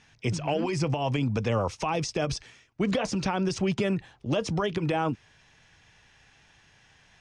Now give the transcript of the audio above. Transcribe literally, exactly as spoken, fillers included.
It's mm-hmm. always evolving, but there are five steps. We've got some time this weekend. Let's break them down.